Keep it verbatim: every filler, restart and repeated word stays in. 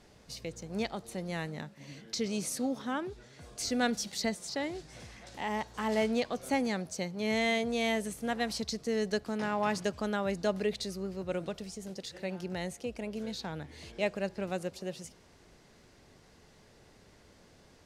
w świecie nieoceniania, czyli słucham, trzymam ci przestrzeń, ale nie oceniam cię, nie, nie zastanawiam się, czy ty dokonałaś, dokonałeś dobrych czy złych wyborów, bo oczywiście są też kręgi męskie i kręgi mieszane. Ja akurat prowadzę przede wszystkim